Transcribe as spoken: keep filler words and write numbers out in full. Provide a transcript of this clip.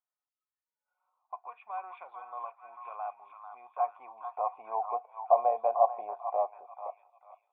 A kocsmáros azonnal a pultja lábult, miután kihúzta a fiókot, amelyben a pénzt tartotta.